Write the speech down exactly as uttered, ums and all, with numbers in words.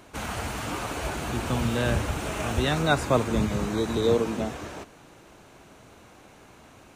Ditunggu lah. Apa yang nggak asfal kalian? Jadi orang dah.